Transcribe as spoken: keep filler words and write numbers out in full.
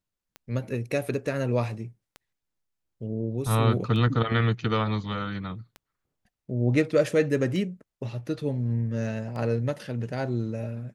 المت- الكهف ده بتاعنا لوحدي. وبص اه، و... كلنا كنا بنعمل كده واحنا صغيرين أوي. وجبت بقى شوية دباديب وحطيتهم آه، على المدخل بتاع